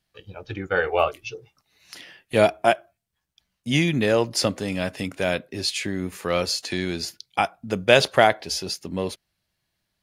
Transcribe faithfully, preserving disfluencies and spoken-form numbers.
you know, to do very well usually. Yeah. I, you nailed something I think that is true for us too, is I, the best practices, the most